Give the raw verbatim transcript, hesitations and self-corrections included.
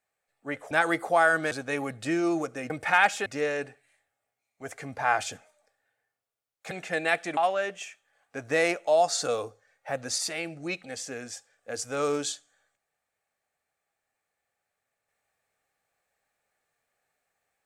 That requirement is that they would do what they compassion did with compassion. Connected knowledge that they also had the same weaknesses as those.